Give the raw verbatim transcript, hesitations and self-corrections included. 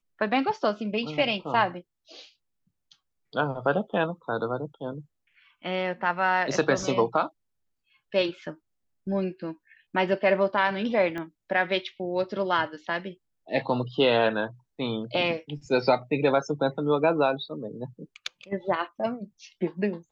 Foi bem gostoso, assim, bem Ah, diferente, então. sabe? Ah, vale a pena, cara, vale a pena. É, eu tava, E eu você tô pensa em meio, voltar? penso, muito. Mas eu quero voltar no inverno, pra ver, tipo, o outro lado, sabe? É como que é, né? Sim. É, Você só tem que levar cinquenta mil agasalhos também, né? exatamente, meu Deus.